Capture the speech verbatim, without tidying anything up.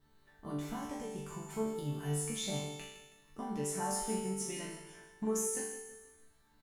und forderte die Kuh von ihm als Geschenk. Um des Hausfriedens willen musste